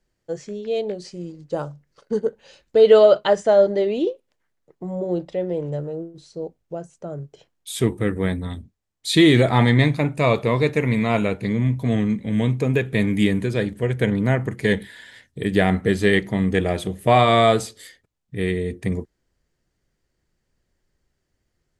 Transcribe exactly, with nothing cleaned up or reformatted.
siguen o si ya. Pero hasta donde vi, muy tremenda, me gustó bastante. Súper buena. Sí, la- a mí me ha encantado, tengo que terminarla, tengo un- como un, un montón de pendientes ahí por terminar porque eh, ya empecé con The Last of Us, eh, tengo